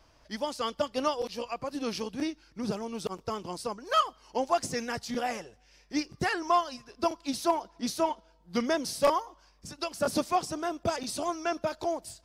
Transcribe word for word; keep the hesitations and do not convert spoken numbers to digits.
Ils vont s'entendre que non, à partir d'aujourd'hui, nous allons nous entendre ensemble. Non, on voit que c'est naturel. Ils, tellement, donc ils sont, ils sont de même sang, donc ça se force même pas, ils se rendent même pas compte.